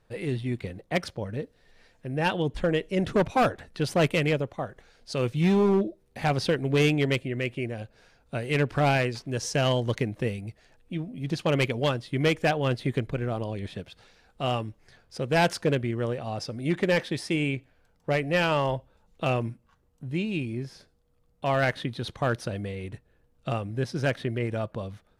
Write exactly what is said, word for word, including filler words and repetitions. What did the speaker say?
is you can export it, and that will turn it into a part, just like any other part. So if you have a certain wing you're making, you're making a, a Enterprise nacelle looking thing, you, you just want to make it once. You make that once, you can put it on all your ships. Um, so that's going to be really awesome. You can actually see right now, um, these are actually just parts I made. Um, this is actually made up of